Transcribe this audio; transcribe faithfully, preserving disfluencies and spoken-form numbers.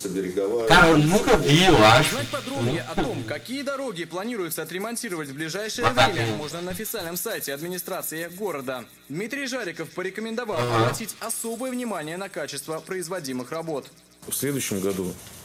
Береговая. Карл, ну-ка, узнать подробнее о том, какие дороги планируется отремонтировать в ближайшее время, можно на официальном сайте администрации города. Дмитрий Жариков порекомендовал ага. обратить особое внимание на качество производимых работ. В следующем году